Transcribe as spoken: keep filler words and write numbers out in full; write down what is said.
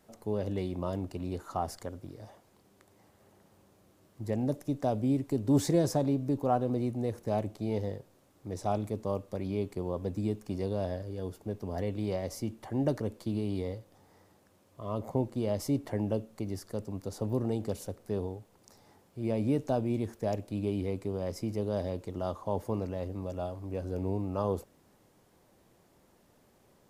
को अहले ईमान के लिए ख़ास कर दिया है। जन्नत की ताबीर के दूसरे असालीब भी कुरान मजीद ने इख्तियार किए हैं। मिसाल के तौर पर ये कि वह अबदियत की जगह है, या उसमें तुम्हारे लिए ऐसी ठंडक रखी गई है, आँखों की ऐसी ठंडक कि जिसका तुम तसव्वुर नहीं कर सकते हो, या ये ताबीर इख्तियार की गई है कि वह ऐसी जगह है कि ला खौफुन अलैहिम वला हुम यहज़नून, ना उस